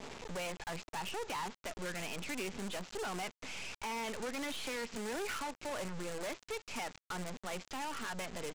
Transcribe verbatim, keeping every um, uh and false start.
with our special guest that we're going to introduce in just a moment. And we're going to share some really helpful and realistic tips on this lifestyle habit that is